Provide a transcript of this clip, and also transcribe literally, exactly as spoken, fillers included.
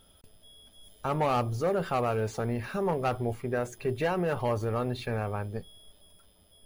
اما ابزار خبررسانی همانقدر مفید است که جمع حاضران شنونده.